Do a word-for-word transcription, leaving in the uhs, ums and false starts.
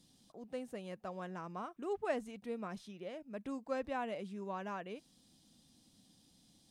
ဦးသိန်းစိန်ရဲ့တဝန်လာမှာလူ့အဖွဲ့အစည်းအတွင်းမှာရှိတယ်မတူကွဲပြားတဲ့အယူဝါဒတွေ